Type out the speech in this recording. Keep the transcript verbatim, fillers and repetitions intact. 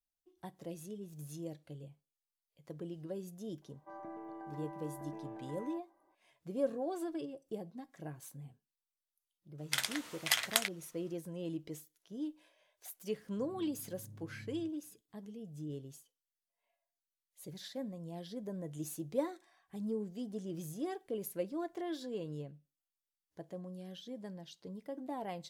отразились в зеркале. Это были гвоздики. Две гвоздики белые, две розовые и одна красная. Гвоздики расправили свои резные лепестки, встряхнулись, распушились, огляделись. Совершенно неожиданно для себя они увидели в зеркале свое отражение. Потому неожиданно, что никогда раньше